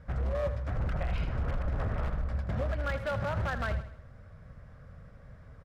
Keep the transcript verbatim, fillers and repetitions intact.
Okay. Holding myself up by my